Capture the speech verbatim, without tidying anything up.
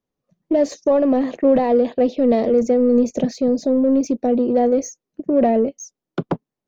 Las formas rurales regionales de administración son municipalidades rurales.